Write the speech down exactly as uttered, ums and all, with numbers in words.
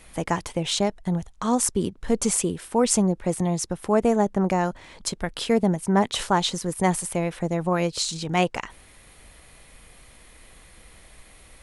They got to their ship and with all speed put to sea, forcing the prisoners, before they let them go, to procure them as much flesh as was necessary for their voyage to Jamaica.